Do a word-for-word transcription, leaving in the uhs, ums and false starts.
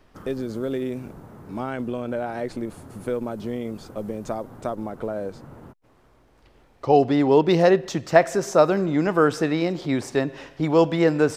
It's just really mind-blowing that I actually fulfilled my dreams of being top, top of my class. Colby will be headed to Texas Southern University in Houston. He will be in the